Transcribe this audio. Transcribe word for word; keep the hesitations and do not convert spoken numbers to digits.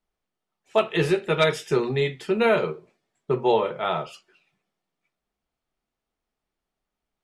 "What is it that I still need to know?" the boy asked.